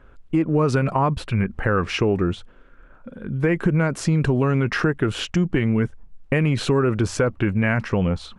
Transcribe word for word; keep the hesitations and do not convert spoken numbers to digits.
It was an obstinate pair of shoulders. They could not seem to learn the trick of stooping with any sort of deceptive naturalness.